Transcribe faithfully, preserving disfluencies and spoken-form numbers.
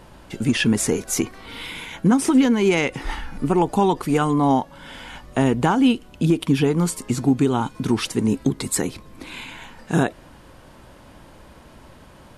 više meseci. Naslovljena je vrlo kolokvijalno da li je književnost izgubila društveni uticaj.